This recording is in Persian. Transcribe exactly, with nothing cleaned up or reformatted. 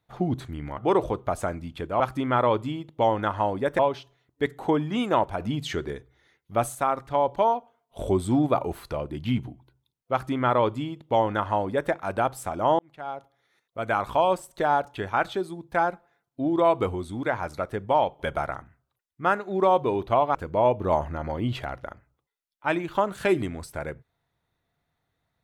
پوت می‌ماند. برو خودپسندی که داشت وقتی مرا دید با نهایت داشت به کلی ناپدید شده و سر تا پا خضوع و افتادگی بود. وقتی مرا دید با نهایت ادب سلام کرد و درخواست کرد که هر چه زودتر او را به حضور حضرت باب ببرم. من او را به اتاق حضرت باب راهنمایی کردم. علی خان خیلی مضطرب